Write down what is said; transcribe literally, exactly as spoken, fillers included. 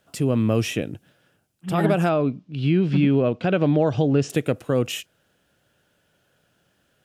to emotion. Talk yeah. about how you view a kind of a more holistic approach.